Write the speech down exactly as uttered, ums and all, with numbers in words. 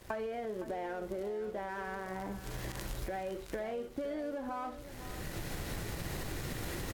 is bound to die. Straight, straight to the hospital.